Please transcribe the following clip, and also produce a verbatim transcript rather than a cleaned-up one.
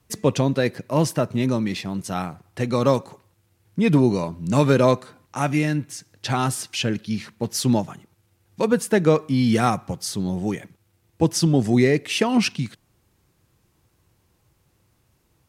jest początek ostatniego miesiąca tego roku. Niedługo nowy rok, a więc czas wszelkich podsumowań. Wobec tego i ja podsumowuję. Podsumowuję książki,